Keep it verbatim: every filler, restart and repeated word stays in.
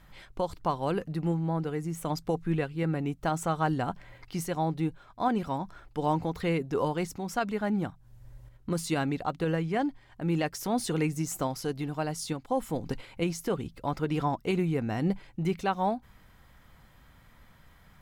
Porte-parole du mouvement de résistance populaire yéménite Ansarallah, qui s'est rendu en Iran pour rencontrer de hauts responsables iraniens. M. Amir Abdollahian a mis l'accent sur l'existence d'une relation profonde et historique entre l'Iran et le Yémen, déclarant